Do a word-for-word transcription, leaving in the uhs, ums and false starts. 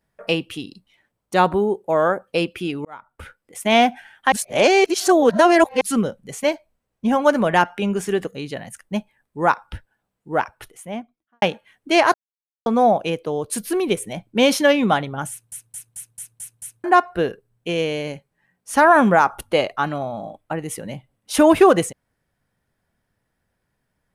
エーピー。W or エーピー wrap ですね。はい。えー、そう、ダウェロ包むですね。日本語でもラッピングするとかいいじゃないですかね。wrap, wrap ですね。はい。で、あとの、えっと、包みですね。名詞の意味もあります。ラップ、えー、サランラップって、あの、あれですよね。商標ですね。